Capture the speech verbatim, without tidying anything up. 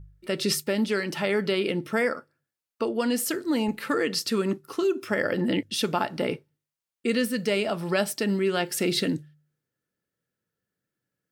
that you spend your entire day in prayer, but one is certainly encouraged to include prayer in the Shabbat day. It is a day of rest and relaxation.